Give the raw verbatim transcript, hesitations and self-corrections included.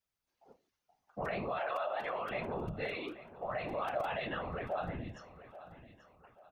Oraingo aroa baino lehengo dutei oraingo aroaren aurrekoa deritzo.